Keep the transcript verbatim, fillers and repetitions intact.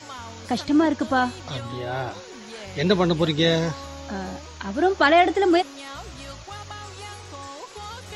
கஷ்டமா இருக்குப்பா. அப்படியா? என்ன பண்ண போறீங்க? அவரும் பல இடத்துல